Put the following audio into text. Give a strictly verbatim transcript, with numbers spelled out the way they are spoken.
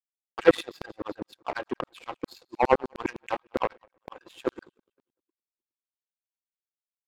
Precious was inspired to construct a small wooden duck toy for his children.